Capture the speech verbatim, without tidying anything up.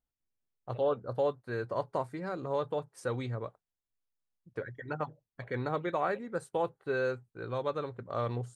هتقعد هتقعد تقطع فيها، اللي هو تقعد تسويها بقى، تبقى كأنها كأنها بيض عادي، بس تقعد ت- اللي هو بدل ما تبقى نص